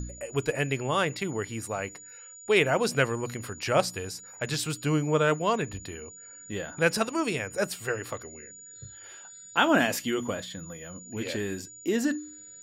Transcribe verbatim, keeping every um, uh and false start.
with the ending line too, where he's like, wait, I was never looking for justice. I just was doing what I wanted to do. Yeah. And that's how the movie ends. That's very fucking weird. I want to ask you a question, Liam, which yeah. is, is it